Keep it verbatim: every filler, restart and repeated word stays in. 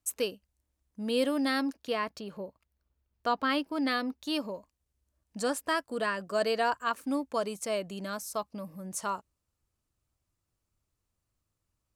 नमस्ते, मेरो नाम क्याटी हो, तपाईँको नाम के हो, जस्ता कुरा गरेर आफ्नो परिचय दिन सक्नुहुन्छ।